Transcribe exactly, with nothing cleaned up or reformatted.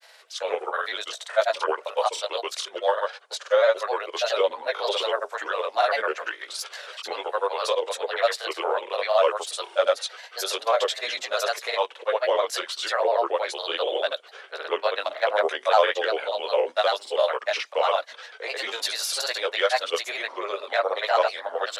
Agencies assisting of the actions of the included the American humor